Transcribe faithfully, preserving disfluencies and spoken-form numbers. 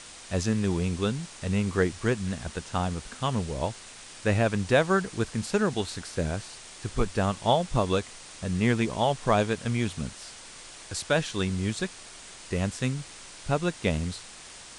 as in New England and in Great Britain at the time of the Commonwealth, they have endeavored with considerable success to put down all public and nearly all private amusements, especially music, dancing, public games,